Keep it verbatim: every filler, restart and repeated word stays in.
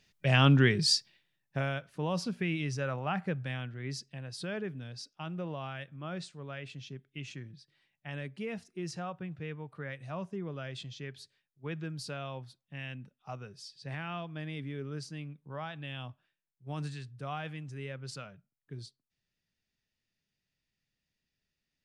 boundaries. Her philosophy is that a lack of boundaries and assertiveness underlie most relationship issues, and her gift is helping people create healthy relationships with themselves and others. So how many of you listening right now want to just dive into the episode? Because